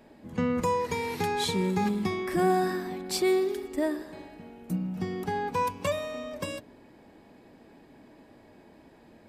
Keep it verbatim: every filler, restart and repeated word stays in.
是可耻的。